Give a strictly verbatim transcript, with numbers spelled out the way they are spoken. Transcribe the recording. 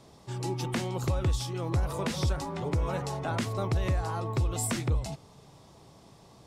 اون که تو میخوای بشی و من خودشم دوباره رفتم پی الکل و سیگار